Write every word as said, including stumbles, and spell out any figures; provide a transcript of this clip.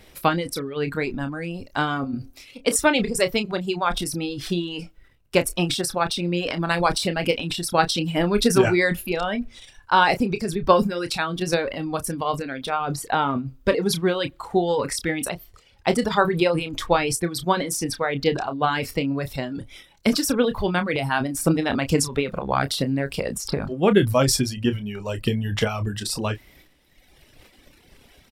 fun. It's a really great memory. Um, it's funny because I think when he watches me, he gets anxious watching me. And when I watch him, I get anxious watching him, which is a yeah. weird feeling. Uh, I think because we both know the challenges are, and what's involved in our jobs. Um, but it was really cool experience. I I did the Harvard-Yale game twice. There was one instance where I did a live thing with him. It's just a really cool memory to have, and something that my kids will be able to watch, and their kids too. What advice has he given you, like in your job or just like?